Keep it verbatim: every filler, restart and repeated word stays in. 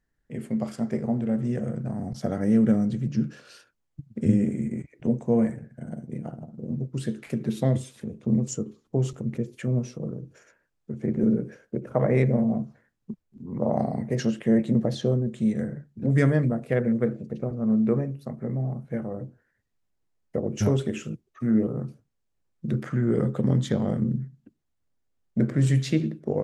et font partie intégrante de la vie euh, d'un salarié ou d'un individu. Et donc, ouais, euh, il y a beaucoup cette quête de sens que tout le monde se pose comme question sur le, le fait de, de travailler dans, dans quelque chose que- qui nous passionne, qui, euh, ou bien même bah, acquérir de nouvelles compétences dans notre domaine, tout simplement, faire, euh, faire autre chose, quelque chose de plus, euh, de plus euh, comment dire, euh, de plus utile pour,